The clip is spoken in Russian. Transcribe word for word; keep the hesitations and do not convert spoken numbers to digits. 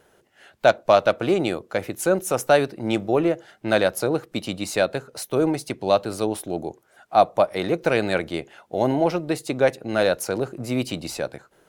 Так, по отоплению коэффициент составит не более ноль целых пять десятых стоимости платы за услугу, а по электроэнергии он может достигать ноль целых девять десятых.